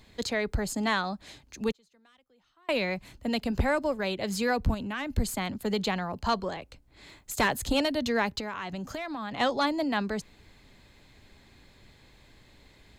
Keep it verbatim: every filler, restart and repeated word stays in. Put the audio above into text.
military personnel, which is dramatically higher than the comparable rate of zero point nine percent for the general public. Stats Canada Director Ivan Claremont outlined the numbers